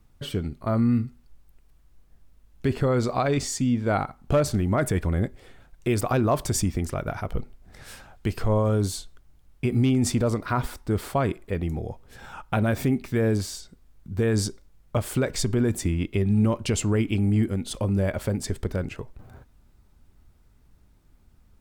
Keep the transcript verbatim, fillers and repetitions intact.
question. Um, because I see that, personally, my take on it is that I love to see things like that happen. Because it means he doesn't have to fight anymore. And I think there's there's a flexibility in not just rating mutants on their offensive potential.